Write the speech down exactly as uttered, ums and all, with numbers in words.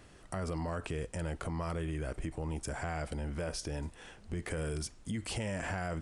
as a market and a commodity that people need to have and invest in, because you can't have